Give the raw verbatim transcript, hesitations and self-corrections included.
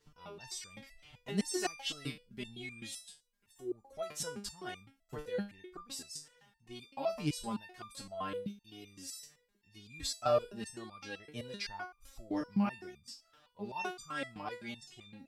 uh, less strength, and this has actually been used for quite some time for therapeutic purposes. The obvious one that comes to mind is the use of this neuromodulator in the trap for migraines. A lot of time, migraines can